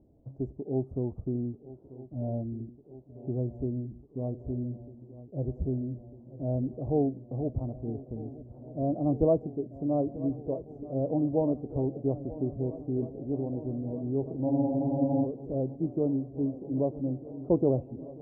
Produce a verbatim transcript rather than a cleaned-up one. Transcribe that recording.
but also through um, curating, writing, editing, um, a whole a whole panoply of things. Uh, and I'm delighted that tonight we've got uh, only one of the, the Oscars group here, too. The other one is in uh, New York at the moment. Uh, do join me, please, in welcoming Kojo Eshin.